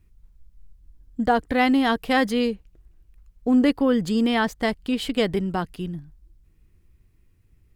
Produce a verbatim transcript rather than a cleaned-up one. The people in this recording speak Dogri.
डाक्टरै ने आखेआ जे उं'दे कोल जीने आस्तै किश गै दिन बाकी न।